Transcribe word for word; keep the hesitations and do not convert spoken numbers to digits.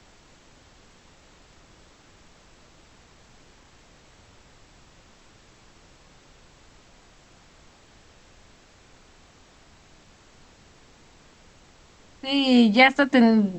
Sí, ya hasta ten-